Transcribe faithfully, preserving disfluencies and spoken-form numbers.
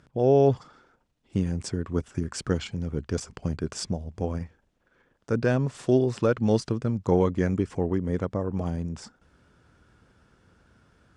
"Oh," he answered with the expression of a disappointed small boy. "The damn fools let most of them go again before we made up our minds."